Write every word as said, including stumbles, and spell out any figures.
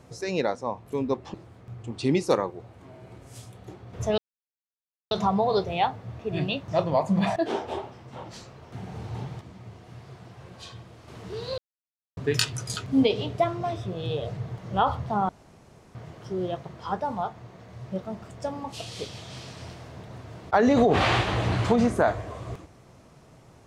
생이라서 좀 더 좀 재밌어라고. 제가 다 먹어도 돼요? 피디님? 응, 나도 맡아봐. 네. 근데 이 짠맛이 랍스터 그 약간 바다 맛? 약간 그 짠맛 같아. 알리고 토시살